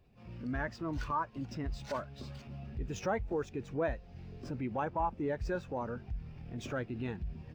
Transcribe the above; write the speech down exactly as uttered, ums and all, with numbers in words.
the maximum hot intense sparks. If the strike force gets wet, simply wipe off the excess water and strike again.